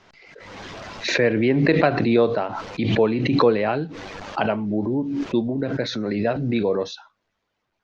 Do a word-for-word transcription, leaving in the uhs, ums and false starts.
Ferviente patriota y político leal, Aramburu tuvo una personalidad vigorosa.